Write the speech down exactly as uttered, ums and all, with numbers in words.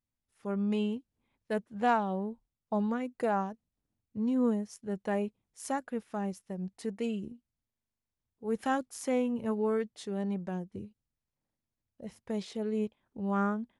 for me, that thou, O my God, knewest that I sacrificed them to thee, without saying a word to anybody, especially one